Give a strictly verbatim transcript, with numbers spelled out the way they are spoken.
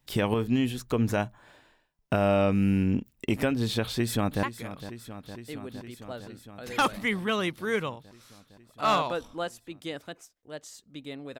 qui est revenu juste comme ça. Um, et quand j'ai cherché sur internet, sur internet, sur internet, it wouldn't be pleasant. That would be really brutal. Uh, oh. But let's begin. Let's let's begin with